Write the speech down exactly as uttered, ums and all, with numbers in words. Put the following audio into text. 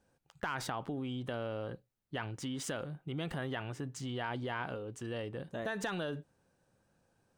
大小不一的养鸡舍，里面可能养的是鸡啊、鸭、鹅之类的，但这样的